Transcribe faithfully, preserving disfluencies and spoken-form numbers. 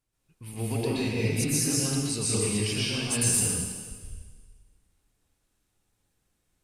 Wurde er insgesamt sowjetischer Meister.